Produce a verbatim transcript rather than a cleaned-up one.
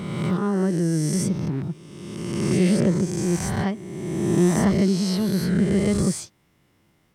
en mode euh, septembre. C'est juste comme ça. Certaines visions de ce que peut être aussi.